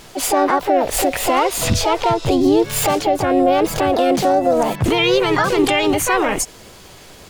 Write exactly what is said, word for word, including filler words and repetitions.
Some upper success? Check out the youth centers on Ramstein and Vogelite. They're even open during the summers.